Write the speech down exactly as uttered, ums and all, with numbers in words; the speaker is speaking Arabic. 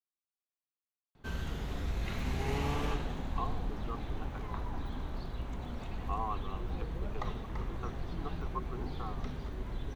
اه بالظبط ده حاجة اه انا بحب كده برضه. انت نفسك برضه ان انت